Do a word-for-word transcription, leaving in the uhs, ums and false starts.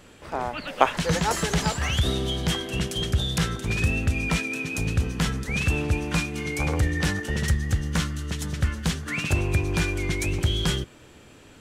ค่ะไปเชิญเลยครับเชิญเลยครับ